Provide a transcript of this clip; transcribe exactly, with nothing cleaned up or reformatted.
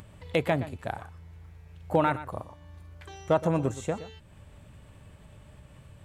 एकांकिका कोणार्क प्रथम दृश्य